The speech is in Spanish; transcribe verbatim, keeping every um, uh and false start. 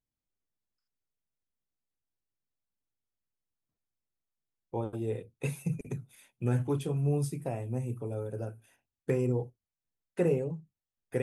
Oye, no escucho música de México, la verdad, pero creo,